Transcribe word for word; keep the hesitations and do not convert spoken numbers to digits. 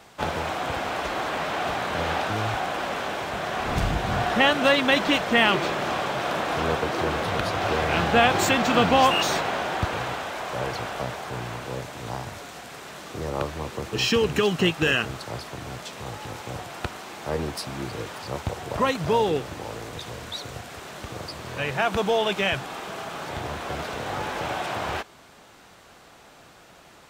Can they make it count? And that's into the box. A short goal kick there. I need to use it because I've got one. Great ball. They have the ball again.